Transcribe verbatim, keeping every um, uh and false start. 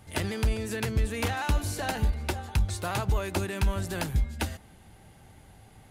Enemies, enemies, we outside. Starboy, go them us them.